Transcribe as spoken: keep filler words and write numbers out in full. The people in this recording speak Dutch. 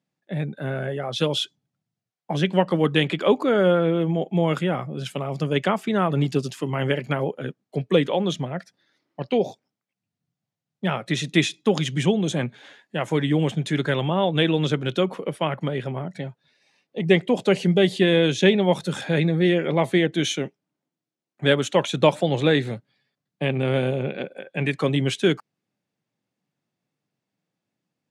En uh, ja, zelfs als ik wakker word, denk ik ook uh, mo- morgen, ja, dat is vanavond een W K-finale. Niet dat het voor mijn werk nou uh, compleet anders maakt, maar toch. Ja, het is, het is toch iets bijzonders. En ja, voor de jongens natuurlijk helemaal. Nederlanders hebben het ook vaak meegemaakt. Ja. Ik denk toch dat je een beetje zenuwachtig heen en weer laveert tussen. We hebben straks de dag van ons leven. En, uh, en dit kan niet meer stuk.